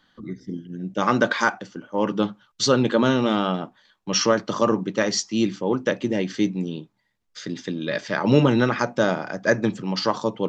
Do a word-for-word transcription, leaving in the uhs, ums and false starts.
في ال- انت عندك حق في الحوار ده، خصوصا ان كمان انا مشروع التخرج بتاعي ستيل، فقلت اكيد هيفيدني في ال- في ال- في عموما ان انا حتى اتقدم في المشروع خطوه